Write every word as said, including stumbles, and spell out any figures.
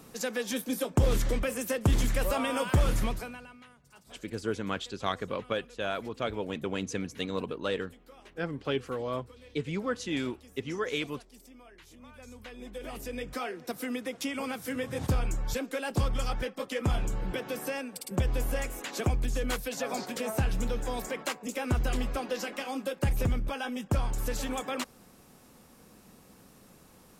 J'avais juste mis sur pause, qu'on baisait cette vie jusqu'à sa ménopause, m'entraîne à la main. Because there isn't much to talk about, but uh, we'll talk about Wayne, the Wayne Simmons thing a little bit later. They haven't played for a while. If you were to, if you were able to... T'as fumé des kills, on a fumé des tonnes. J'aime que la drogue le rappelle Pokémon. Bête de scène, bête de sexe. J'ai rempli des meufs et j'ai rempli des salles. Je me donne pas en spectacle ni qu'un intermittent. Déjà quarante-deux taxes, c'est même pas la mi-temps. C'est chinois, pas le...